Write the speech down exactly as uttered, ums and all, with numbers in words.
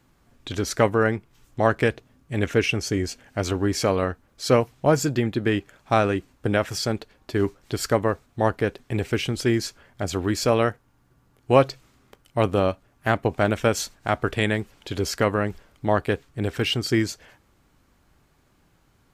to discovering market inefficiencies as a reseller. So why is it deemed to be highly beneficent to discover market inefficiencies as a reseller? What are the ample benefits appertaining to discovering market inefficiencies